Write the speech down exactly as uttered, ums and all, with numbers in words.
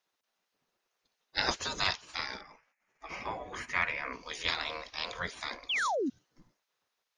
After that foul, the whole stadium was yelling angry things.